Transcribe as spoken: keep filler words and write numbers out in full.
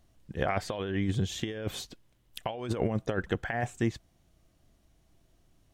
I saw they're using shifts, always at one-third capacities.